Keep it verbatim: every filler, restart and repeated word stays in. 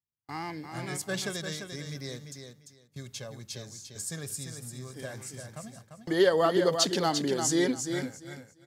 Um, and especially, especially the, the immediate, immediate future, which is the silly season, the Yuletide season coming up. Yeah, we're big up Chicken and Beer, Zane.